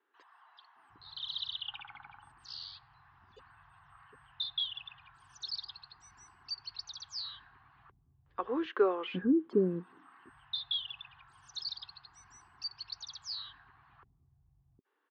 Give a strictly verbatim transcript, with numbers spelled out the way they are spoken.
Rouge-gorge. Rouge-gorge.